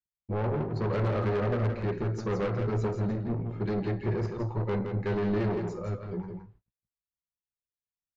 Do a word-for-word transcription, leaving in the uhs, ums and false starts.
Morgen soll eine Ariane-Rakete zwei weitere Satelliten für den G P S-Konkurrenten Galileo ins All bringen.